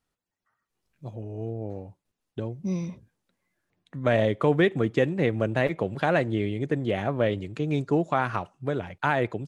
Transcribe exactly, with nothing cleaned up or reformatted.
Ồ, đúng. Ừ. Về covid mười chín thì mình thấy cũng khá là nhiều những cái tin giả về những cái nghiên cứu khoa học, với lại ai cũng